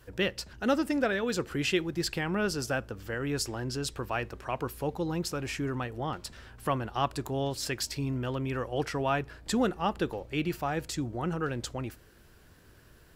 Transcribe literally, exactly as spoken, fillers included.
a bit. Another thing that I always appreciate with these cameras is that the various lenses provide the proper focal lengths that a shooter might want, from an optical sixteen millimeter ultra wide to an optical eighty-five to one hundred twenty.